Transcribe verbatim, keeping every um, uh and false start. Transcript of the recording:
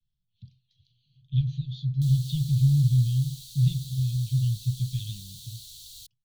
La force politique du mouvement décroît durant cette période.